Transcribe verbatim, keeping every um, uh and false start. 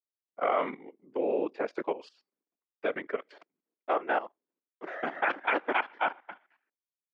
Um, bull testicles that have been cooked. Oh no.